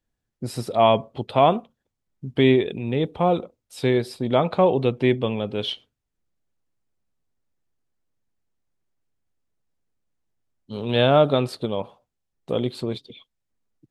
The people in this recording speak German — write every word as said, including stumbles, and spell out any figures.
Ist es A. Bhutan, B. Nepal, C. Sri Lanka oder D. Bangladesch? Ja, ganz genau. Da liegst du richtig.